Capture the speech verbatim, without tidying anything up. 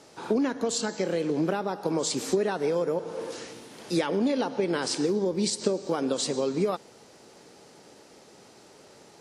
Una cosa que relumbraba como si fuera de oro, y aún él apenas le hubo visto cuando se volvió a